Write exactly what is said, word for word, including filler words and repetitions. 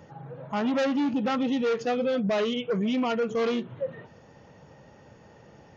हाँ जी भाई जी, किद्दां तुसीं देख सकते हो बाई वी मॉडल सॉरी